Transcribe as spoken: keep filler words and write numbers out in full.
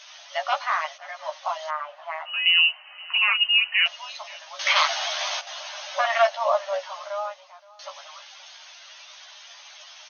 แล้วก็ผ่านระบบออนไลน์นะคะผู้ทรงคุณวุฒิค่ะพลเรือโทอำนวยทองรอดนะคะทรงคุณวุฒิ